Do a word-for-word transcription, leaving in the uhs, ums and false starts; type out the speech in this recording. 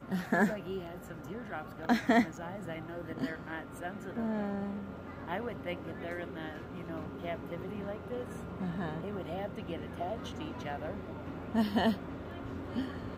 It's like he had some teardrops going from his eyes. I know that they're not sensitive. Uh, I would think if they're in the, you know, captivity like this, uh-huh. they would have to get attached to each other.